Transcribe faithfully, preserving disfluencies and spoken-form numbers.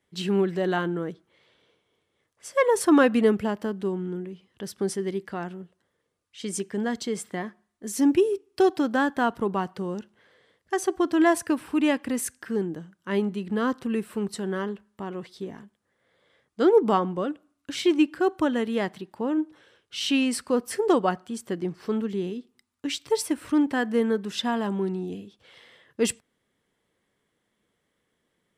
Jimul de la noi. Să-i lăsăm mai bine în plata Domnului, răspunse Dricarul. Și zicând acestea, zâmbi totodată aprobator ca să potolească furia crescândă a indignatului funcțional parohial. Domnul Bumble își ridică pălăria tricorn și, scoțând o batistă din fundul ei, își șterse fruntea de nădușeala mâniei. Își